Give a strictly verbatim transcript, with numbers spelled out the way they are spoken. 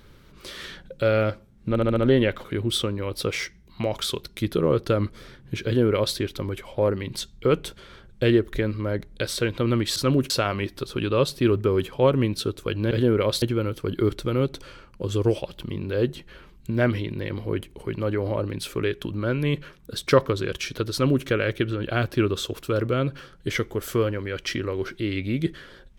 Na, na, na, a lényeg, hogy a huszonnyolcas maxot kitöröltem, és egyelőre azt írtam, hogy harmincöt, egyébként meg ez szerintem nem is nem úgy számít, tehát, hogy oda azt írod be, hogy harmincöt vagy ne, egyelőre azt negyvenöt vagy ötvenöt, az rohadt mindegy. Nem hinném, hogy, hogy nagyon harminc fölé tud menni, ez csak azért, tehát ezt nem úgy kell elképzelni, hogy átírod a szoftverben, és akkor fölnyomja a csillagos égig.